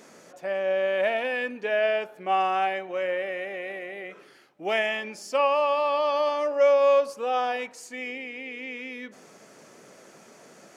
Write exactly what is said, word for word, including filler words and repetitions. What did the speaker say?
tendeth my way. When sorrows like sea